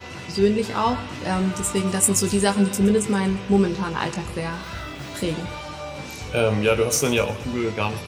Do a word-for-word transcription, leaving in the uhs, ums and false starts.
persönlich auch. Ähm, deswegen, das sind so die Sachen, die zumindest meinen momentanen Alltag sehr prägen. Ähm, ja, du hast dann ja auch Google gar nicht